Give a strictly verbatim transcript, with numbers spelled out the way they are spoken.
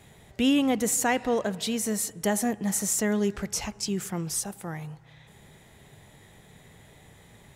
Being a disciple of Jesus doesn't necessarily protect you from suffering.